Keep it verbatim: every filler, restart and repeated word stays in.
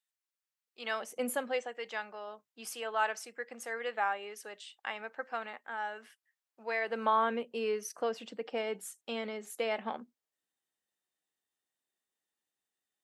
you know, in some place like the jungle, you see a lot of super conservative values, which I am a proponent of, where the mom is closer to the kids and is stay at home.